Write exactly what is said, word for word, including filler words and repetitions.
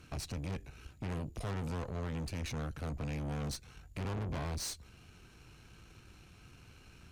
us to get, you know, part of their orientation, our company was get on the bus,